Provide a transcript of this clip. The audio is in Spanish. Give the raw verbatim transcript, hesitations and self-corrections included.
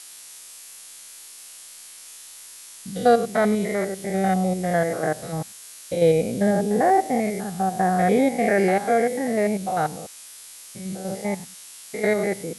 Yo también tengo una razón. Eh, no, no, en realidad florecen de vez en cuando. Entonces, creo que sí.